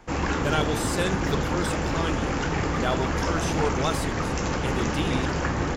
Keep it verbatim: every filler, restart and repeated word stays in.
then I will send the curse upon you, and I will curse your blessings, and indeed